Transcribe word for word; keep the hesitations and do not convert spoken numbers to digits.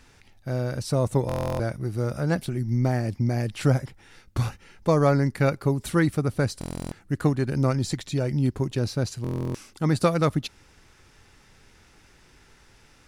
Uh, so I thought I'd that with uh, an absolutely mad, mad track by, by Roland Kirk called Three for the Festival, recorded at nineteen sixty-eight Newport Jazz Festival. And we started off with